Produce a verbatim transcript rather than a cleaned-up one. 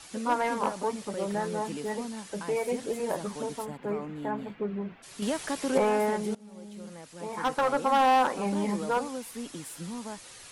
Добавим абонент по экрану телефона, а сердце заходится от волнения. Я в который раз одернула черное платье до колен, помыла волосы и снова